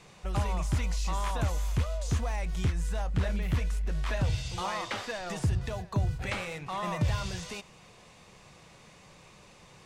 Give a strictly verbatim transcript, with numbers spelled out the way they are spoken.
eighty-six yourself. Swaggy is up, let me fix the belt. Uh, this a Doko band, uh, and the diamonds dance.